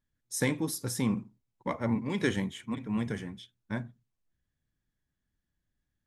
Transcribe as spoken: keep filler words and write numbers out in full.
cem por cento, assim, muita gente, muita, muita gente, né?